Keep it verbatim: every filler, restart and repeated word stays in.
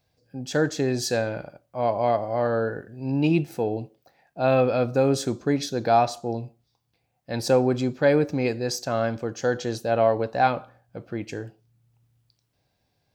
churches uh, are, are needful of, of those who preach the gospel. And so would you pray with me at this time for churches that are without a preacher?